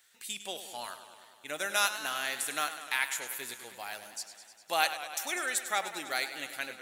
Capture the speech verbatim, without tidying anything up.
people harm. You know, they're not knives, they're not actual physical violence. But Twitter is probably right in a kind of